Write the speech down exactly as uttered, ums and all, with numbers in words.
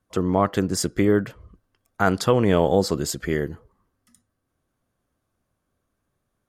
After Martin disappeared, Antonio also disappeared.